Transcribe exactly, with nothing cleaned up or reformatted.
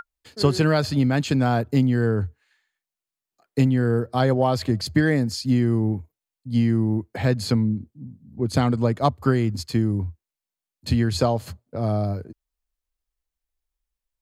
So mm-hmm. it's interesting you mentioned that in your in your ayahuasca experience, you you had some what sounded like upgrades to to yourself. Uh,